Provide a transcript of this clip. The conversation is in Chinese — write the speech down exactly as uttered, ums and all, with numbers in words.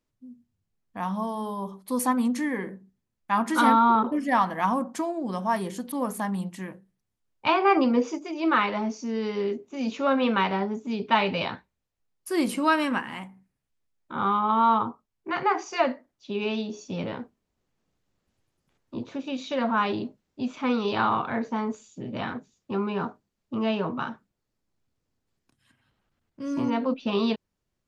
然后做三明治，然后之前都哦，是这样的，然后中午的话也是做三明治。哎，那你们是自己买的还是自己去外面买的还是自己带的呀？自己去外面买。哦，那那是要节约一些的。你出去吃的话，一一餐也要二三十这样子，有没有？应该有吧？现在不嗯，便宜了。